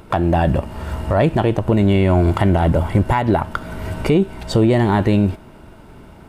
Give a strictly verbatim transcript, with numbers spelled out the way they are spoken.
kandado. Right? Nakita po ninyo yung kandado, yung padlock. Okay? So, yan ang ating